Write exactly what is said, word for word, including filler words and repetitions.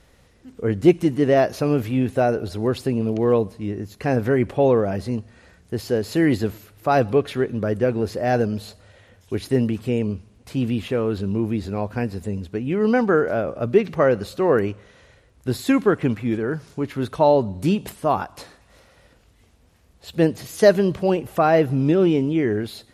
or addicted to that. Some of you thought it was the worst thing in the world. It's kind of very polarizing. This uh, series of five books written by Douglas Adams, which then became T V shows and movies and all kinds of things. But you remember uh, a big part of the story, the supercomputer, which was called Deep Thought, spent seven point five million years